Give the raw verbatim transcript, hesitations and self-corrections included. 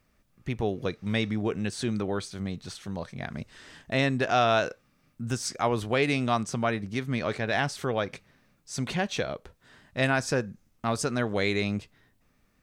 people like maybe wouldn't assume the worst of me just from looking at me. And uh, this, I was waiting on somebody to give me, like, I'd asked for like some ketchup, and I said, I was sitting there waiting,